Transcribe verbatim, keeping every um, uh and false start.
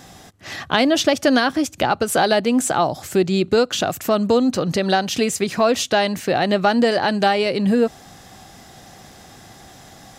Eine schlechte Nachricht gab es allerdings auch für die Bürgschaft von Bund und dem Land Schleswig-Holstein für eine Wandelanleihe in Höhe